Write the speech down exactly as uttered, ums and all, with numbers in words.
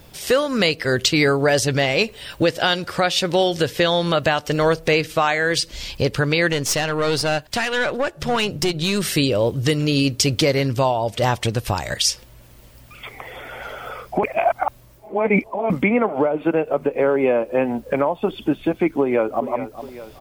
filmmaker to your resume with Uncrushable, the film about the North Bay fires. It premiered in Santa Rosa. Tyler, at what point did you feel the need to get involved after the fires? Well, being a resident of the area and, and also specifically, uh, I'm, I'm,